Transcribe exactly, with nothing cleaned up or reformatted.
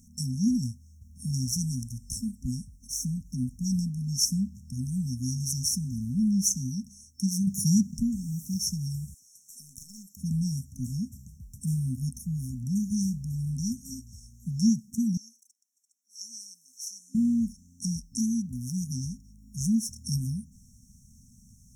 And really, les élèves de Tremplin sont en pleine ébullition pendant la réalisation d'un mini-série qu'ils ont créé pour le festival. Dans la première période, on retrouve Gloria Blondet, Guy Collet, Ryan Seymour et Eric Verrier juste avant